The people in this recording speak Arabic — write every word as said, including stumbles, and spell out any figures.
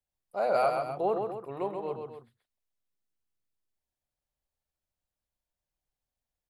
ايوه يا عم، غرب كلهم غرب.